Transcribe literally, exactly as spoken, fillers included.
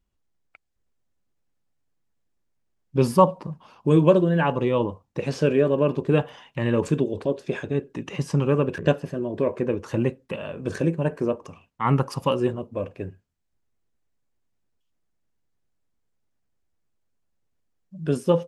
بالظبط. وبرضه نلعب رياضه، تحس الرياضه برضه كده، يعني لو في ضغوطات في حاجات، تحس ان الرياضه بتخفف الموضوع كده، بتخليك بتخليك مركز اكتر، عندك صفاء ذهن اكبر كده. بالظبط.